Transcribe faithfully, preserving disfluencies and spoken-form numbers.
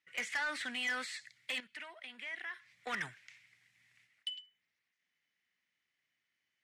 ¿Estados Unidos entró en guerra o no?